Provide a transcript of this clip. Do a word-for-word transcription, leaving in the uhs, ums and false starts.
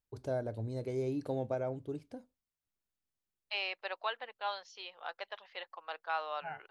¿Gusta la comida que hay ahí como para un turista? Eh, pero ¿cuál mercado en sí? ¿A qué te refieres con mercado? ¿Al, Ah,